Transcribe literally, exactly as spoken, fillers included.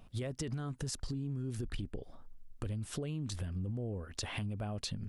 Yet did not this plea move the people, but inflamed them the more to hang about him.